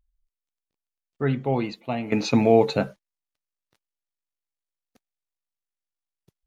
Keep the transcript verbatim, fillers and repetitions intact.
Three boys playing in some water.